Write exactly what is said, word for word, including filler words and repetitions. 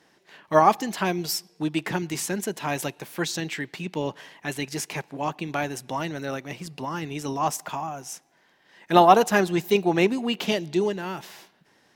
Or oftentimes we become desensitized like the first century people as they just kept walking by this blind man. They're like, man, he's blind. He's a lost cause. And a lot of times we think, well, maybe we can't do enough.